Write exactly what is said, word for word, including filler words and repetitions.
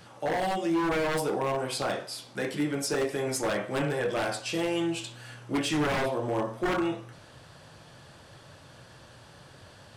all the U R Ls that were on their sites. They could even say things like when they had last changed, which U R Ls were more important,